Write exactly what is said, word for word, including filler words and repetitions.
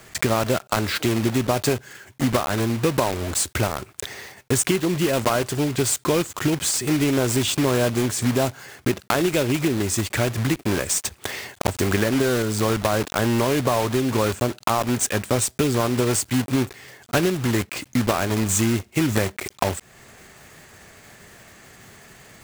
gerade anstehende Debatte über einen Bebauungsplan. Es geht um die Erweiterung des Golfclubs, in dem er sich neuerdings wieder mit einiger Regelmäßigkeit blicken lässt. Auf dem Gelände soll bald ein Neubau den Golfern abends etwas Besonderes bieten, einen Blick über einen See hinweg auf